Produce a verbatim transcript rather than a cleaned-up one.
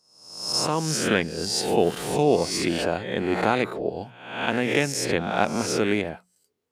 Some slingers fought for Caesar in the Gallic War and against him at Massalia.